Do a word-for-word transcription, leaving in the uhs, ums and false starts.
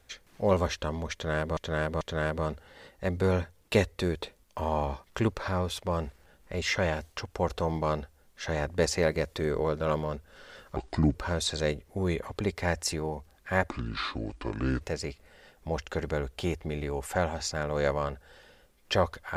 olvastam mostanában, mostanában, mostanában ebből kettőt a Clubhouse-ban, egy saját csoportomban, saját beszélgető oldalamon. A Clubhouse ez egy új applikáció, április óta létezik, most körülbelül két millió felhasználója van, csak